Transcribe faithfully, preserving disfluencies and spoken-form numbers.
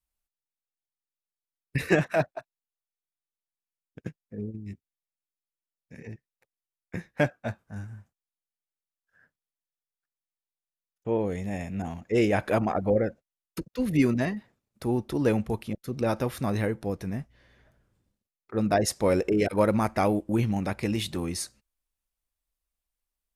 É. É. Foi, né, não. Ei, a cama agora tu tu viu, né? Tu tu leu um pouquinho, tu leu até o final de Harry Potter, né? Pra não dar spoiler. Ei, agora matar o o irmão daqueles dois.